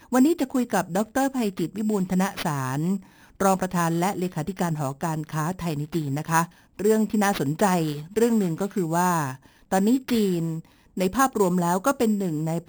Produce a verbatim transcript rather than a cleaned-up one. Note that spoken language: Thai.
วันนี้จะคุยกับดร.ไพจิตรวิบูลย์ธนสารรองประธานและเลขาธิการหอการค้าไทยในจีนนะคะเรื่องที่น่าสนใจเรื่องหนึ่งก็คือว่าตอนนี้จีนในภาพรวมแล้วก็เป็นหนึ่งใน